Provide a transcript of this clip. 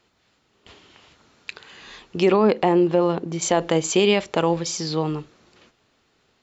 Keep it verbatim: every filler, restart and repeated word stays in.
герои энвелла десятая серия второго сезона